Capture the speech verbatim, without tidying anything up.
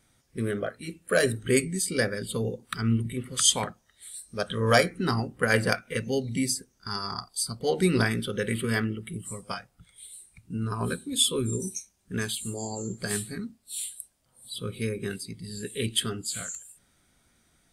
Remember, if price break this level, so I'm looking for short, but right now price are above this uh, supporting line, so that is why I'm looking for buy. Now let me show you in a small time frame. So here you can see this is H one chart.